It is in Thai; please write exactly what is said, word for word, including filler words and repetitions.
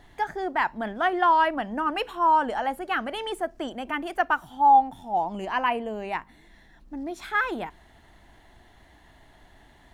ก็คือแบบเหมือนลอยๆเหมือนนอนไม่พอหรืออะไรสักอย่างไม่ได้มีสติในการที่จะประคองของหรืออะไรเลยอ่ะมันไม่ใช่อ่ะ